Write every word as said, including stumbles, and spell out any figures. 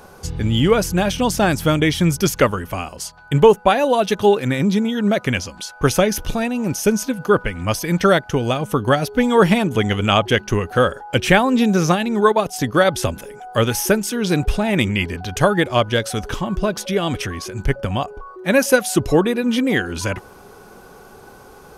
In the U S National Science Foundation's Discovery Files, in both biological and engineered mechanisms, precise planning and sensitive gripping must interact to allow for grasping or handling of an object to occur. A challenge in designing robots to grab something are the sensors and planning needed to target objects with complex geometries and pick them up. N S F supported engineers at